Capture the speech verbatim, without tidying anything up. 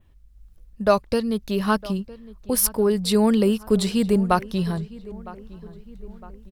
Doctor ਨੇ ਕਿਹਾ ਕੀ ਉਸ ਕੋਲ ਜਿਉਣ ਲਈ ਕੁੱਝ ਹੀ ਦਿਨ ਬਾਕੀ ਹਨ।